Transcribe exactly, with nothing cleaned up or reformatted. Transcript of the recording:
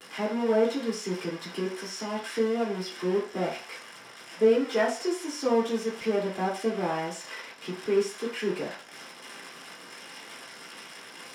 Hadn't waited a second to get the sight fair and was brought back. Then, just as the soldiers appeared above the rise, he pressed the trigger.